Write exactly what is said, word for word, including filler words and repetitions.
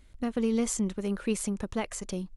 Beverly listened with increasing perplexity.